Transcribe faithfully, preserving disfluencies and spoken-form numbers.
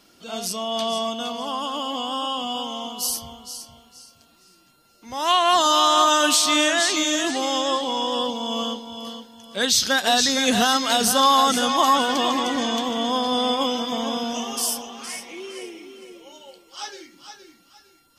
از آن ماست ماشیم عشق علی هم از آن ماست